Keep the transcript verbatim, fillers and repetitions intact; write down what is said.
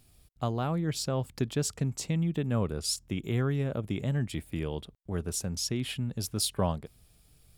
Allow yourself to just continue to notice the area of the energy field where the sensation is the strongest.